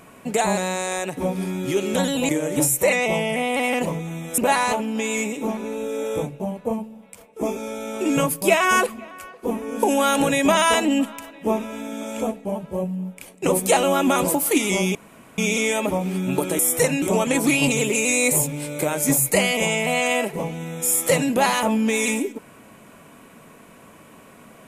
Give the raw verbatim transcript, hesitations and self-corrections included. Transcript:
Gone, you know, girl, you stand by me. No girl, one money man. No girl, one man for fame. But I stand for me release, cause you stand, stand by me.